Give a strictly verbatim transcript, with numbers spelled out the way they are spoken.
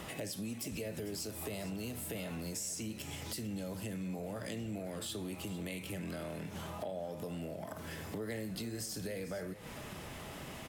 as we together as a family of families seek to know him more and more so we can make him known all the more. We're going to do this today by